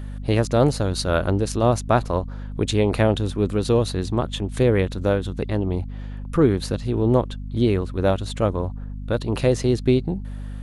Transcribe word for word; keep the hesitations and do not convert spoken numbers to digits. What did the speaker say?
He has done so, sir, and this last battle, which he encounters with resources much inferior to those of the enemy, proves that he will not yield without a struggle. But in case he is beaten,